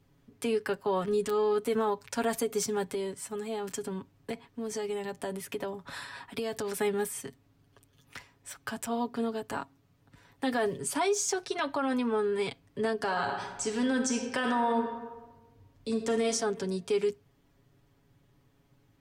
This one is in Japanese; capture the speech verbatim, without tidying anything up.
っていうかこう二度手間を取らせてしまって、その部屋をちょっとね申し訳なかったんですけど、ありがとうございます。そっか、東北の方、なんか最初期の頃にもね、なんか自分の実家のイントネーションと似てる